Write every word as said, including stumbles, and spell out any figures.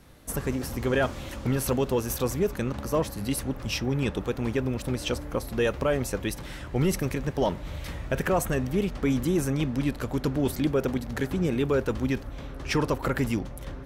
Кстати говоря, у меня сработала здесь разведка, и она показала, что здесь вот ничего нету, поэтому я думаю, что мы сейчас как раз туда и отправимся. То есть у меня есть конкретный план. Эта красная дверь, по идее, за ней будет какой-то босс, либо это будет графиня, либо это будет чертов крокодил.